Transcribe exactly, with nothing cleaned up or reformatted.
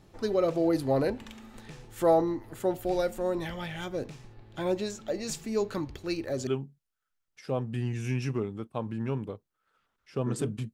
what I've always wanted from from Fallout four, and now I have it. And I just I just feel complete as a... Şu an bin yüzüncü bölümde, tam bilmiyorum da. Şu an mesela bir